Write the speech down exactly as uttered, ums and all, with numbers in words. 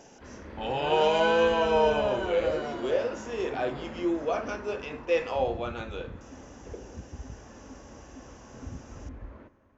Oh, very well said. I give you one hundred and ten out of one hundred.